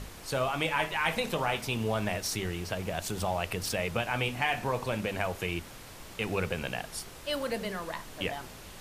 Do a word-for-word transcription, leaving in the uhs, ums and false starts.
So, I mean, I, I think the right team won that series, I guess, is all I could say. But, I mean, had Brooklyn been healthy, it would have been the Nets. It would have been a wrap for yeah. them.